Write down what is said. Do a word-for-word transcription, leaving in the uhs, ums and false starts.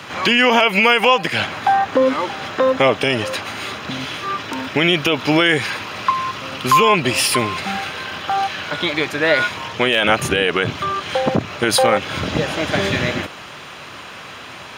Do you have my vodka? No. Oh, dang it. We need to play zombies soon. I can't do it today. Well, yeah, not today, but it was fun. Yeah, sometime today.